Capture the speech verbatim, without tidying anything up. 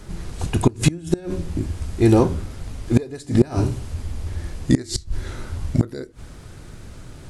to confuse them, you know, they're still young. Yes, but uh,